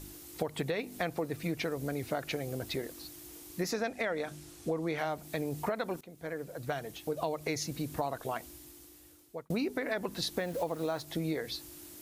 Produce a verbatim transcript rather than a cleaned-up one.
for today and for the future of manufacturing materials. This is an area where we have an incredible competitive advantage with our A C P product line. What we've been able to spend over the last two years